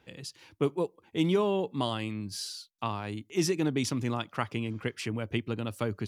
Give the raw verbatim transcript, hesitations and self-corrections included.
this. But what, in your mind's eye, is it going to be something like cracking encryption where people are going to focus